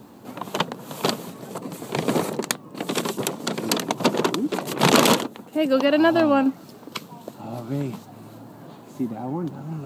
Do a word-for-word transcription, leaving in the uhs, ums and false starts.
Okay, go get another one. All right. See that one? That one.